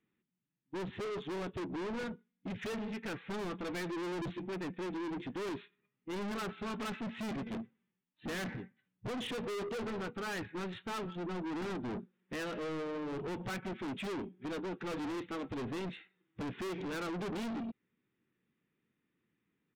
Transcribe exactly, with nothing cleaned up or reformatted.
você usou a tribuna e fez indicação, através do número cinquenta e três, do número vinte e dois, em relação à Praça Cívica, certo? Quando chegou dois anos atrás, nós estávamos inaugurando é, o, o Parque Infantil, o vereador Claudinei estava presente, prefeito, era um domingo.